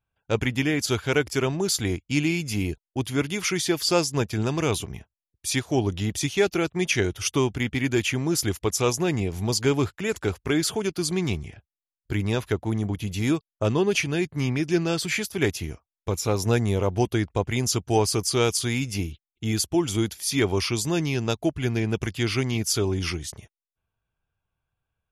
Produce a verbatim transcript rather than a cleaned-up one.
определяется характером мысли или идеи, утвердившейся в сознательном разуме. Психологи и психиатры отмечают, что при передаче мысли в подсознание в мозговых клетках происходят изменения. Приняв какую-нибудь идею, оно начинает немедленно осуществлять ее. Подсознание работает по принципу ассоциации идей и использует все ваши знания, накопленные на протяжении целой жизни.